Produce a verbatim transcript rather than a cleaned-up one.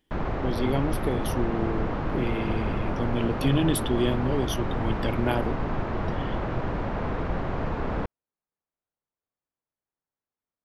pues digamos que de su, eh, donde lo tienen estudiando, de su como internado.